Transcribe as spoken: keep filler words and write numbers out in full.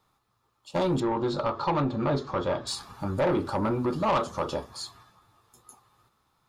Change orders are common to most projects, and very common with large projects.